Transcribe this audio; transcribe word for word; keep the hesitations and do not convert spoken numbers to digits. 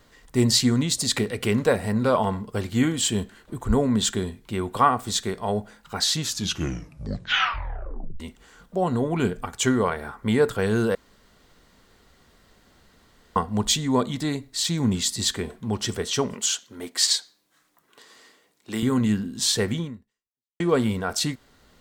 Den zionistiske agenda handler om religiøse, økonomiske, geografiske og racistiske, hvor nogle aktører er mere drevet af motiver i det zionistiske motivationsmix. Leonid Savin skriver i en artikel